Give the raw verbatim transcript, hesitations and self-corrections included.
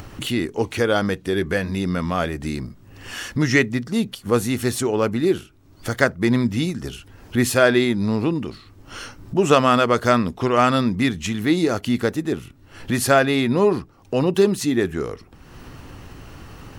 ki o kerametleri benliğime mal edeyim. Mücedditlik vazifesi olabilir, fakat benim değildir. Risale-i Nur'undur. Bu zamana bakan Kur'an'ın bir cilve-i hakikatidir. Risale-i Nur onu temsil ediyor.